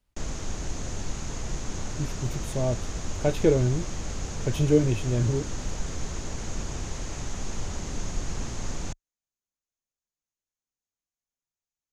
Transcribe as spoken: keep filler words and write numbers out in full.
Üç buçuk saat. Kaç kere oynadın? Kaçıncı oynayışın yani bu?